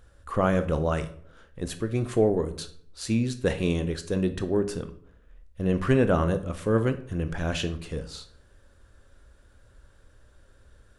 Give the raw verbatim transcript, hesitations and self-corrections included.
cry of delight, and springing forwards, seized the hand extended towards him, and imprinted on it a fervent and impassioned kiss.